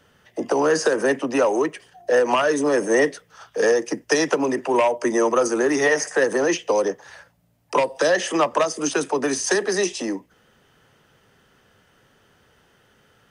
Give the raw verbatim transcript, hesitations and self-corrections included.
Então, esse evento, dia oito, é mais um evento é, que tenta manipular a opinião brasileira e reescrevendo a história. Protesto na Praça dos Três Poderes sempre existiu.